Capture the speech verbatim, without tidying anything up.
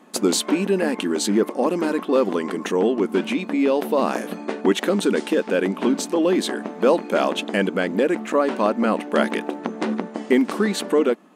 The speed and accuracy of automatic leveling control with the G P L five, which comes in a kit that includes the laser, belt pouch, and magnetic tripod mount bracket. Increase product